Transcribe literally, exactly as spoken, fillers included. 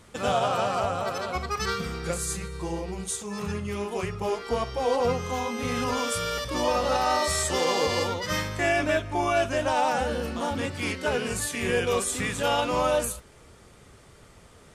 Casi como un sueño voy poco a poco, mi luz, tu abrazo que me puede el alma, me quita el cielo si ya no es